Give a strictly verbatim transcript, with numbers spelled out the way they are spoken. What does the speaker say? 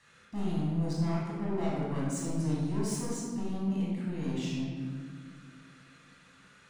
Being who is not the beloved one seems a useless being in creation.